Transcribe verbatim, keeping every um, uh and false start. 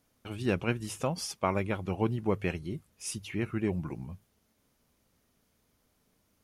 Desservie à brève distance par la gare de Rosny-Bois-Perrier, située rue Léon Blum.